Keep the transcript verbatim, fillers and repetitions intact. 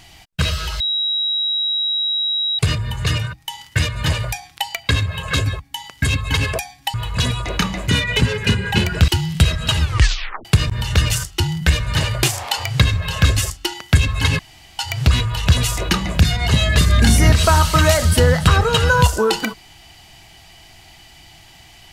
Is it paparazzi? I don't know what the